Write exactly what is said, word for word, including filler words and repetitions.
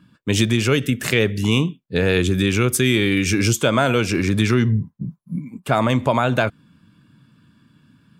mais j'ai déjà été très bien. Euh, j'ai déjà, tu sais, justement, là, j'ai déjà eu quand même pas mal d'argent